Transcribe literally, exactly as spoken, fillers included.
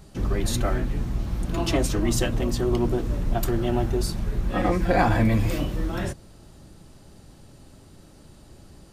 Great start. A chance to reset things here a little bit after a game like this? Um, yeah, I mean,